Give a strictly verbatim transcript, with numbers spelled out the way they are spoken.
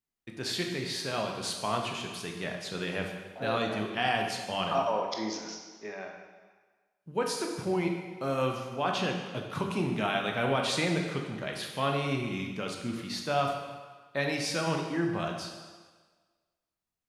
Like the shit they sell, like the sponsorships they get. So they have now they do ads on it. Oh Jesus, yeah. What's the point of watching a, a cooking guy? Like I watch Sam the Cooking Guy. He's funny. He does goofy stuff, and he's selling earbuds.